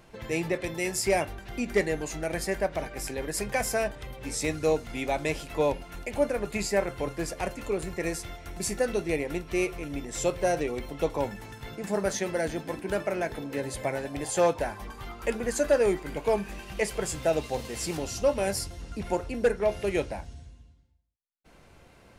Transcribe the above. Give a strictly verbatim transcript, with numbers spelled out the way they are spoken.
de Independencia. Y tenemos una receta para que celebres en casa diciendo ¡Viva México! Encuentra noticias, reportes, artículos de interés visitando diariamente el minnesota de hoy punto com. Información veraz y oportuna para la comunidad hispana de Minnesota. El minnesota de hoy punto com es presentado por Decimos No Más y por Invergrove Toyota.